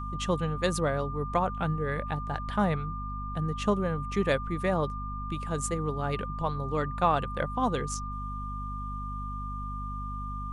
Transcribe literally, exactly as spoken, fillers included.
The children of Israel were brought under at that time, and the children of Judah prevailed because they relied upon the Lord God of their fathers.